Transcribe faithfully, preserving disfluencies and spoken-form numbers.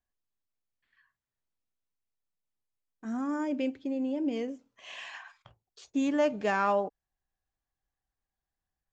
Ai, bem pequenininha mesmo. Que legal.